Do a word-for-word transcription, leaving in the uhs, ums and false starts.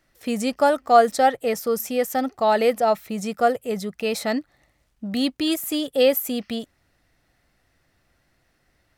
physical culture association college of physical education, बिपिसिएसिपी